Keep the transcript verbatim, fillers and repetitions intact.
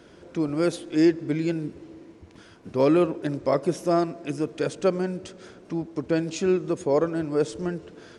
To invest eight billion dollars in Pakistan is a testament to potential the foreign investment